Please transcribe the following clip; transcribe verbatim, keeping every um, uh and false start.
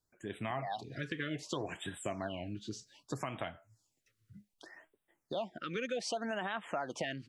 If not, yeah. I think I would still watch this on my own. It's just, it's a fun time. Yeah, I'm going to go seven and a half out of ten.